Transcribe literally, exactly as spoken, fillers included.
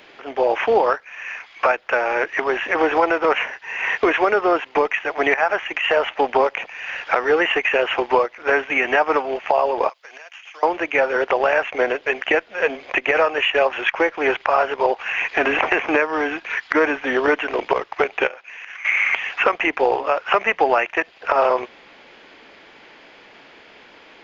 Wall for. But uh, it was it was one of those it was one of those books that when you have a successful book, a really successful book, there's the inevitable follow-up, and that's thrown together at the last minute and get and to get on the shelves as quickly as possible, and it's, it's never as good as the original book. But uh, some people uh, some people liked it. Um,